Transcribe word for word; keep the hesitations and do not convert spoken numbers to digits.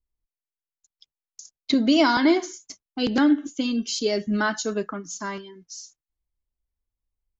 To be honest, I don't think she has much of a conscience.